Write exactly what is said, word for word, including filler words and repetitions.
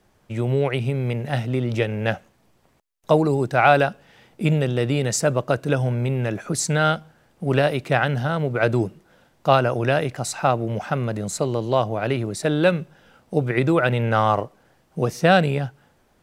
جموعهم من أهل الجنة. قوله تعالى: إن الذين سبقت لهم منا الحسنى أولئك عنها مبعدون. قال: أولئك أصحاب محمد صلى الله عليه وسلم أبعدوا عن النار. والثانية